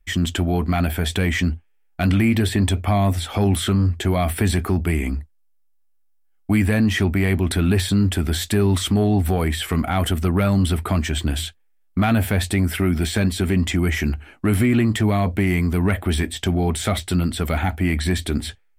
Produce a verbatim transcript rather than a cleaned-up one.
toward manifestation and lead us into paths wholesome to our physical being. We then shall be able to listen to the still small voice from out of the realms of consciousness, manifesting through the sense of intuition, revealing to our being the requisites toward sustenance of a happy existence